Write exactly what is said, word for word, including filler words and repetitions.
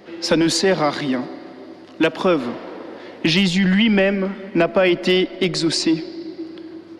Ça ne sert à rien. La preuve, Jésus lui-même n'a pas été exaucé.